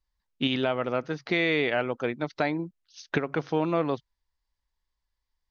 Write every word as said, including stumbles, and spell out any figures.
Y la verdad es que a Ocarina of Time creo que fue uno de los